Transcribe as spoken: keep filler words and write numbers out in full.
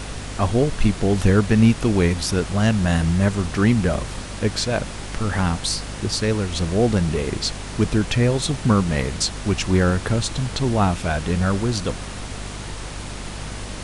A whole people there beneath the waves that landman never dreamed of, except, perhaps, the sailors of olden days, with their tales of mermaids, which we are accustomed to laugh at in our wisdom.